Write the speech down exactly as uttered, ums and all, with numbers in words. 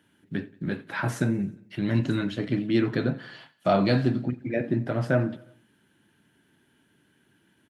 بت- بتحسن المينتنس بشكل كبير وكده. فبجد بيكون حاجات انت مثلا